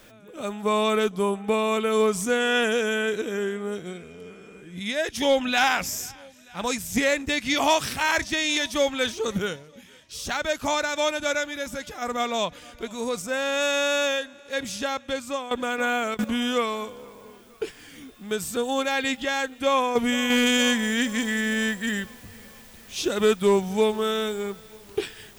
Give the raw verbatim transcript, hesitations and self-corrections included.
همواره دنبال حسین. یه جمله است اما زندگی ها خرج این یه جمله شده. شب کاروانه داره میرسه کربلا، بگو حسین امشب بذار منم بیا مثل اون علی گندابی. شب دومه